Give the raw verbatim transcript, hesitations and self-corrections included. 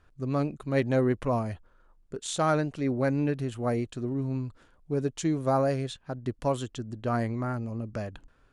The monk made no reply, but silently wended his way to the room where the two valets had deposited the dying man on a bed.